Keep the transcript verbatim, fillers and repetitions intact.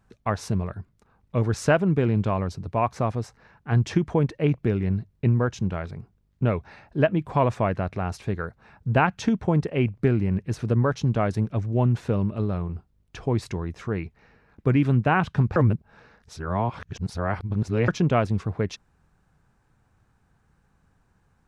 are similar. Over seven billion dollars at the box office and two point eight billion dollars in merchandising. No, let me qualify that last figure. That two point eight billion dollars is for the merchandising of one film alone, Toy Story three. But even that comparison, merchandising for which